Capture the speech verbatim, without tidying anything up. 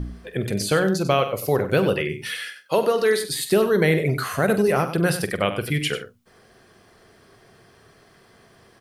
and concerns about affordability, homebuilders still remain incredibly optimistic about the future.